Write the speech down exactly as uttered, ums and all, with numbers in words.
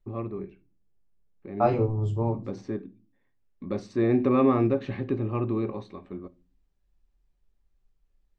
الهاردوير، فاهمني؟ ايوه مظبوط. بس بس انت بقى ما عندكش حتة الهاردوير اصلا في البقى.